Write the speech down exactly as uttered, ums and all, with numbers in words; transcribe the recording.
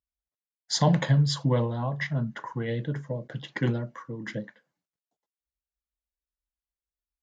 Some camps were large and created for a particular project.